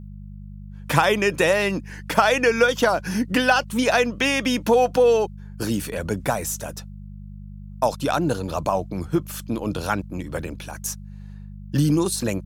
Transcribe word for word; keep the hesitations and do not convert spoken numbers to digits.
»Keine Dellen, keine Löcher, glatt wie ein Babypopo«, rief er begeistert. Auch die anderen Rabauken hüpften und rannten über den Platz. Linus lenkte